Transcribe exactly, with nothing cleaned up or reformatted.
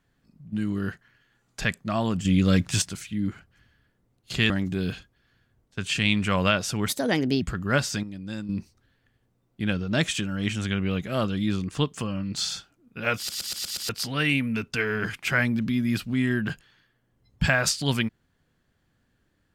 newer technology, like just a few kids trying to to change all that. So we're still going to be progressing, and then you know the next generation is going to be like, oh, they're using flip phones. That's that's lame that they're trying to be these weird past living.